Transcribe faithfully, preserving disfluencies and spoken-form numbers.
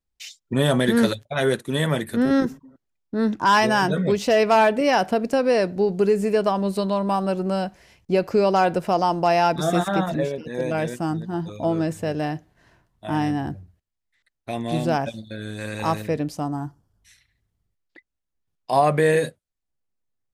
Güney Hı, Amerika'da. Ha, evet, Güney Amerika'da. hı, hı, Doğru değil aynen bu mi? şey vardı ya, tabii tabii, bu Brezilya'da Amazon ormanlarını yakıyorlardı falan, bayağı bir ses Aha, getirmişti evet evet evet hatırlarsan. evet, Ha, o doğru. mesele. Aynen Aynen. öyle. Tamam. Güzel. Ee, Aferin sana. A B